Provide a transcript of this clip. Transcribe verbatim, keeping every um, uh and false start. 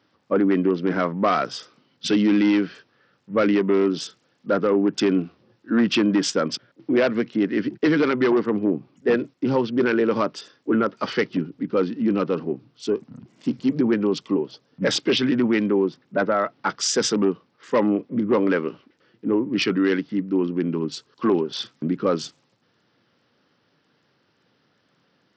or the windows may have bars. So you leave valuables that are within reaching distance. We advocate, if, if you're going to be away from home, then the house being a little hot will not affect you because you're not at home. So keep the windows closed, especially the windows that are accessible from the ground level. You know, we should really keep those windows closed because